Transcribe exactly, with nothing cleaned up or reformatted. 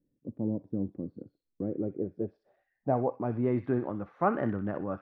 a follow-up sales process, right? Like if it's now what my V A is doing on the front end of networking